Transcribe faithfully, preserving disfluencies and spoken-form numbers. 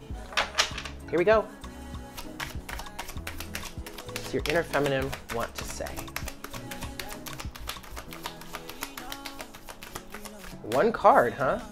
Here we go. What does your inner feminine want to say? One card, huh?